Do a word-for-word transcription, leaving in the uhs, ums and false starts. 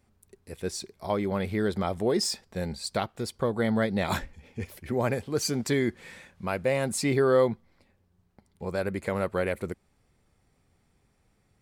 If this all you want to hear is my voice, then stop this program right now. If you want to listen to my band, Sea Hero, well, that'll be coming up right after the